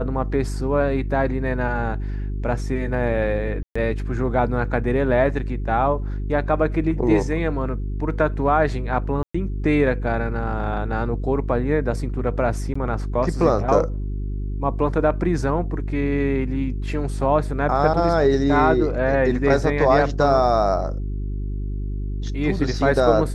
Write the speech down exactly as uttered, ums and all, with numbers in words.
numa pessoa e tá ali, né, na, pra ser, né, é, tipo, jogado na cadeira elétrica e tal. E acaba que ele Ô, louco. desenha, mano, por tatuagem, a planta inteira, cara, na, na, no corpo ali, né, da cintura pra cima, nas Que costas e planta? tal. Uma planta da prisão, porque ele tinha um sócio, na época tudo Ah, ele, explicado. É, ele ele faz a faz desenha ali a tatuagem planta. da, de Isso, tudo, ele assim, faz da, como